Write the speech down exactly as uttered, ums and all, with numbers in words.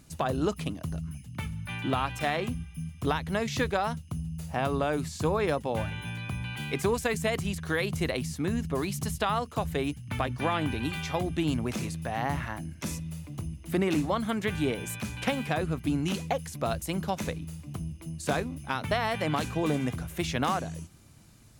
by looking at them. Latte, black no sugar, hello Sawyer boy. It's also said he's created a smooth barista-style coffee by grinding each whole bean with his bare hands. For nearly one hundred years, Kenco have been the experts in coffee. So, out there, they might call him the Coffeetionado.